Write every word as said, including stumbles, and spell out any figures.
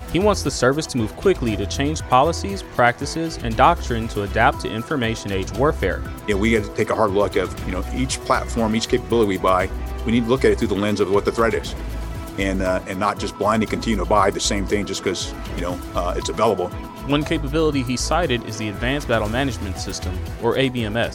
He wants the service to move quickly to change policies, practices, and doctrine to adapt to information age warfare. Yeah, we got to take a hard look at, you know, each platform, each capability we buy. We need to look at it through the lens of what the threat is, and uh, and not just blindly continue to buy the same thing just because, you know, uh, it's available. One capability he cited is the Advanced Battle Management System, or A B M S.